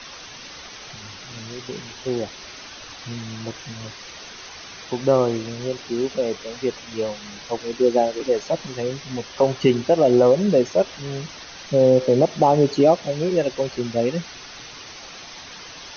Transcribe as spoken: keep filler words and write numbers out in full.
Mình như bị thua. Một cuộc đời nghiên cứu về tiếng Việt nhiều, không ấy đưa ra cái đề xuất thấy một công trình rất là lớn, đề xuất phải mất bao nhiêu trí óc anh nghĩ là công trình đấy đấy.